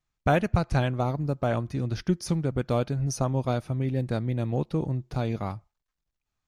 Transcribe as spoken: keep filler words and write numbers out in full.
Beide Parteien warben dabei um die Unterstützung der bedeutenden Samurai-Familien der Minamoto und Taira.